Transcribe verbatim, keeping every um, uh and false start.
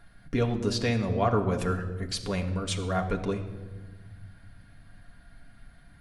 be able to stay in the water with her, explained Mercer rapidly.